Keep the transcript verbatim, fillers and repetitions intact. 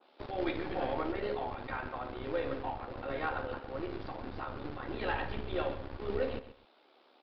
โควิดเขาบอกว่ามันไม่ได้ออกอาการตอนนี้เว้ยมันออกระยะหลังๆวันที่สิบสอง สิบสามเป็นต้นไปนี่แหละอาทิตย์เดียวมึงได้